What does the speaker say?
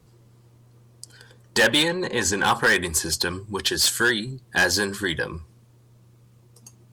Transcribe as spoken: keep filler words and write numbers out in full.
Debian is an operating system which is free as in freedom.